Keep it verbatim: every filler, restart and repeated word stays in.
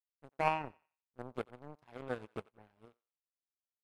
ถูกต้องเงินเก็บไม่ต้องใช้เลยเก็บไว้